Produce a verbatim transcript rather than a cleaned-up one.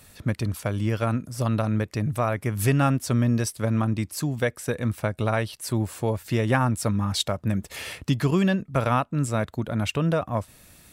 mit den Verlierern, sondern mit den Wahlgewinnern, zumindest wenn man die Zuwächse im Vergleich zu vor vier Jahren zum Maßstab nimmt. Die Grünen beraten seit gut einer Stunde auf